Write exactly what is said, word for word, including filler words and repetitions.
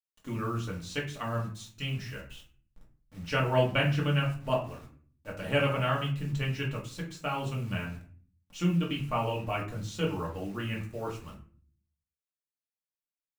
schooners, and six armed steamships. And General Benjamin F. Butler, at the head of an army contingent of six thousand men, soon to be followed by considerable reinforcement.